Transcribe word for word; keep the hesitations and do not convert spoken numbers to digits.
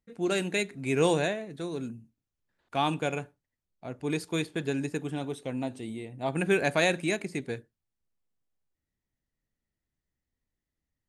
पूरा इनका एक गिरोह है जो काम कर रहा है। और पुलिस को इस पे जल्दी से कुछ ना कुछ करना चाहिए। आपने फिर एफ आई आर किया किसी पे?